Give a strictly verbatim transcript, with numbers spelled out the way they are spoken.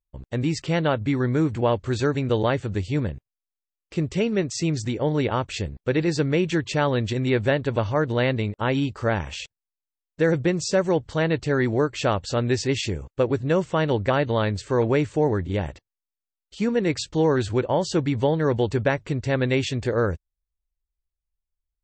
and these cannot be removed while preserving the life of the human. Containment seems the only option, but it is a major challenge in the event of a hard landing, that is crash. There have been several planetary workshops on this issue, but with no final guidelines for a way forward yet. Human explorers would also be vulnerable to back contamination to Earth.